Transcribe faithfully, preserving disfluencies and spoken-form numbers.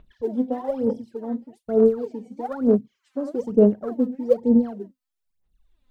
Ça dit pareil aussi sur l'impulse par le rush, et cetera. Mais je pense que c'est quand même un peu plus atteignable.